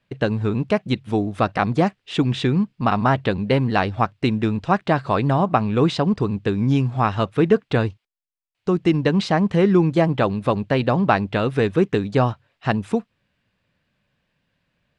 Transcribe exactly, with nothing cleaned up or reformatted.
tận hưởng các dịch vụ và cảm giác sung sướng mà ma trận đem lại hoặc tìm đường thoát ra khỏi nó bằng lối sống thuận tự nhiên hòa hợp với đất trời. Tôi tin đấng sáng thế luôn dang rộng vòng tay đón bạn trở về với tự do, hạnh phúc.